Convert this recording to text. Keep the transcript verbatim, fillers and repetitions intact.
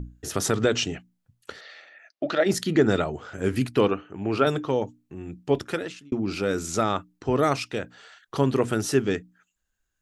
Państwa serdecznie. Ukraiński generał Wiktor Murzenko podkreślił, że za porażkę kontrofensywy